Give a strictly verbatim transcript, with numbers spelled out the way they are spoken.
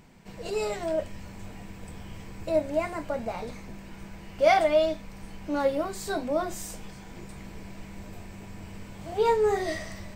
ir, ir vieną puodelį. Gerai, nuo jūsų bus viena